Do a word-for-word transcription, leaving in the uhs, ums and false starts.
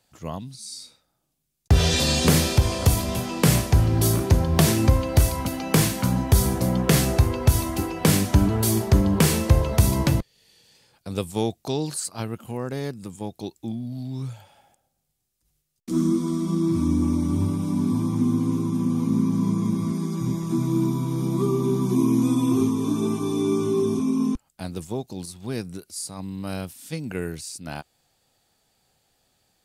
drums. And the vocals I recorded, the vocal ooh. And the vocals with some uh, finger snap.